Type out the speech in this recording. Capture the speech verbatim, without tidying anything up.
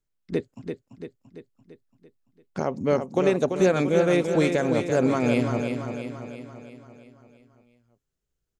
เด็กเด็กเด็กเด็กเด็กเด็กครับแบบก็เล่นกับเพื่อนมันก็ได้คุยกันกับเพื่อนบ้างไงครับ